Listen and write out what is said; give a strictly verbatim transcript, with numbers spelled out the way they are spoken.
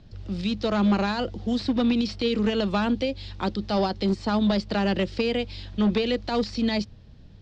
Vitor Amaral, russo do Ministério relevante, a total atenção para a estrada refere, não bele tal sinais